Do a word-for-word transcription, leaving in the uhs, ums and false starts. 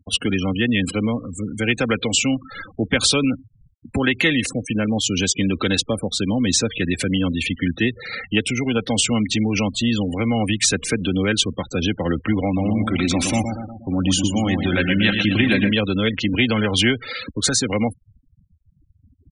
lorsque les gens viennent, il y a une vraiment, véritable attention aux personnes pour lesquels ils font finalement ce geste qu'ils ne connaissent pas forcément, mais ils savent qu'il y a des familles en difficulté. Il y a toujours une attention, un petit mot gentil. Ils ont vraiment envie que cette fête de Noël soit partagée par le plus grand nombre, que les enfants, comme on dit souvent, aient de la lumière qui brille, la lumière de Noël qui brille dans leurs yeux. Donc ça, c'est vraiment